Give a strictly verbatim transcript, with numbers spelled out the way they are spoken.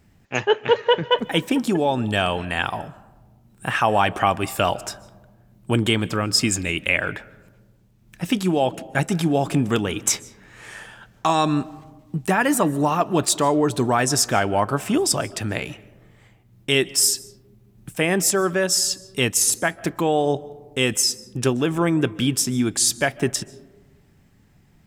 I think you all know now how I probably felt when Game of Thrones Season eight aired. I think you all I think you all can relate. Um, that is a lot what Star Wars The Rise of Skywalker feels like to me. It's fan service, it's spectacle, it's delivering the beats that you expect it to